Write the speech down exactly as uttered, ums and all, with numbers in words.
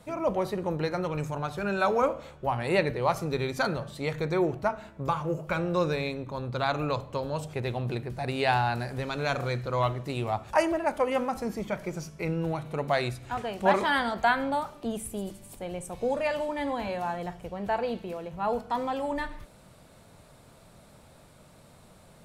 Lo puedes ir completando con información en la web o a medida que te vas interiorizando. Si es que te gusta, vas buscando de encontrar los tomos que te completarían de manera retroactiva. Hay maneras todavía más sencillas que esas en nuestro país. Ok, Por... vayan anotando y si se les ocurre alguna nueva de las que cuenta Rippy o les va gustando alguna,